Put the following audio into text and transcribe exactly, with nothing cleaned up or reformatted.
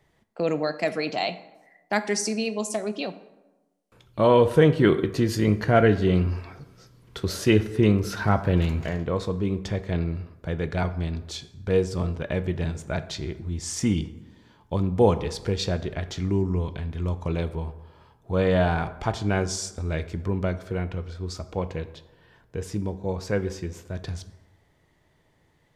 go to work every day. Doctor Stuby, we'll start with you. Oh, thank you. It is encouraging to see things happening and also being taken by the government based on the evidence that we see on board, especially at Lulu and the local level, where partners like Bloomberg Philanthropies who supported the Simoko services that has